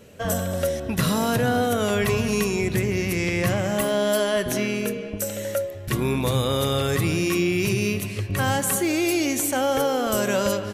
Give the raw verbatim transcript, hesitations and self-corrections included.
धरणी रे आजी तुमारी आशीष